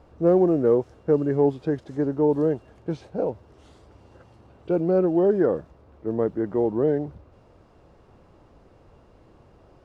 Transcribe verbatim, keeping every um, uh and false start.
And I want to know how many holes it takes to get a gold ring. Because, hell, doesn't matter where you are. There might be a gold ring.